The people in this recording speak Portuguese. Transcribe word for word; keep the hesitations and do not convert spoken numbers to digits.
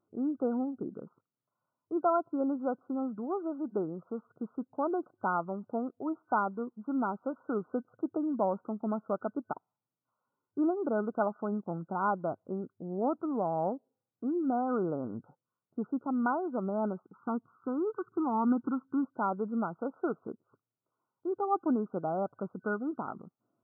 interrompidas. Então, aqui eles já tinham duas evidências que se conectavam com o estado de Massachusetts, que tem Boston como a sua capital. E lembrando que ela foi encontrada em Woodlawn, em Maryland, que fica mais ou menos setecentos quilômetros do estado de Massachusetts. Então, a polícia da época se perguntava,